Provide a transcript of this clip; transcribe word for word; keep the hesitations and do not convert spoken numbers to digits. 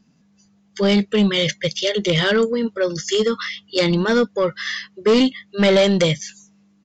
Fue el primer especial de Halloween producido y animado por Bill Melendez.